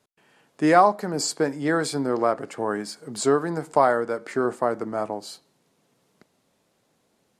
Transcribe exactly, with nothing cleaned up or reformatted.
The alchemists spent years in their laboratories, observing the fire that purified the metals.